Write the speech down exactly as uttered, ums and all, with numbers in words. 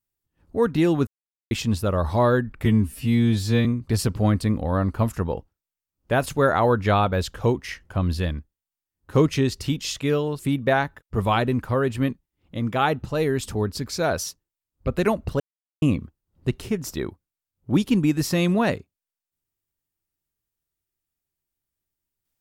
or deal with situations that are hard, confusing, disappointing, or uncomfortable. That's where our job as coach comes in. Coaches teach skills, feedback, provide encouragement, and guide players toward success. But they don't play the game. The kids do. We can be the same way.